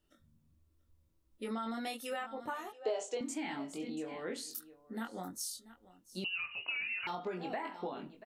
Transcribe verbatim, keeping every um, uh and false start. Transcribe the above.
Your mama make you apple pie? Best in town. Did yours? Not once. Not once. You, I'll bring you back one.